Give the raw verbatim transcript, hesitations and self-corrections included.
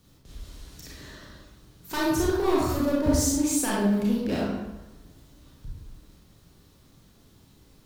Faint o'r gloch fydd y bws nesaf yn mynd heibio?